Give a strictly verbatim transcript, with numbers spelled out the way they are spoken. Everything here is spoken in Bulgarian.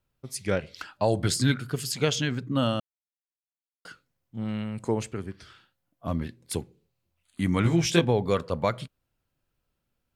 цигари. А обясни ли какъв е сегашният вид на... М- какво имаш предвид? Ами, цо... има ли въобще Българ табак?